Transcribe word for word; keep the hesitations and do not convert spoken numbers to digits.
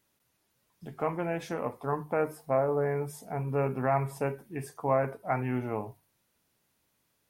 The combination of trumpets, violins and the drum set is quite unusual.